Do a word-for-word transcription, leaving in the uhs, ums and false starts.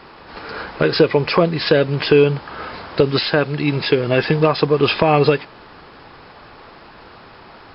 like I said, from twenty-seven turn down to seventeen turn. I think that's about as far as I